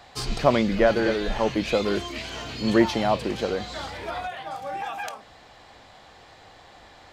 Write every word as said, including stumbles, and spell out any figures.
coming together to help each other and reaching out to each other.